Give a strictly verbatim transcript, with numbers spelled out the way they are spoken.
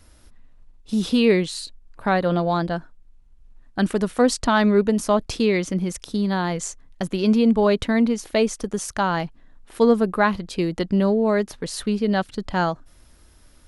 "He hears," cried Onawandah. And for the first time Reuben saw tears in his keen eyes as the Indian boy turned his face to the sky, full of a gratitude that no words were sweet enough to tell.